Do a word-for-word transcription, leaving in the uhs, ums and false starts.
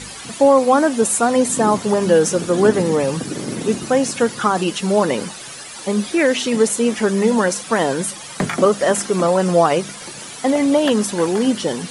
Before one of the sunny south windows of the living room, we placed her cot each morning, and here she received her numerous friends, both Eskimo and white, and their names were legion.